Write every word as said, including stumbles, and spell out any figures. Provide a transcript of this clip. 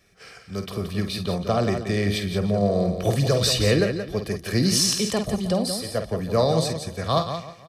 Notre vie occidentale était suffisamment providentielle, protectrice. État-providence. État-providence, et cetera.